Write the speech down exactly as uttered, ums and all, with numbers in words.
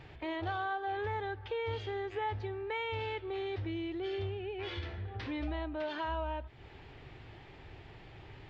and all the little kisses that you made me believe. Remember how I